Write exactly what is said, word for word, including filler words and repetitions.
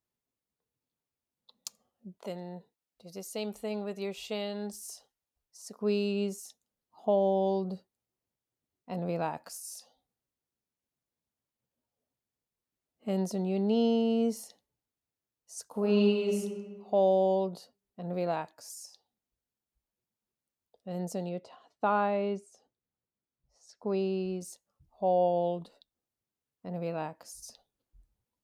Then do the same thing with your shins. Squeeze, hold, and relax. Hands on your knees. Squeeze, hold, and relax. Hands on your t- thighs. Squeeze, hold, and relax.